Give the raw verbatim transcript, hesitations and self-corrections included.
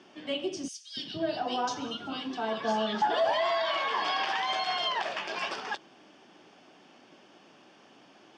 They get to split a whopping twenty-five dollars.